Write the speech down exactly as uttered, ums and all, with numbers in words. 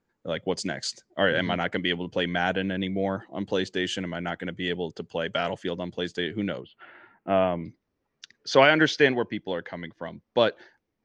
Like, what's next? All right, mm-hmm. am I not going to be able to play Madden anymore on PlayStation? Am I not going to be able to play Battlefield on PlayStation? Who knows? Um, so I understand where people are coming from, but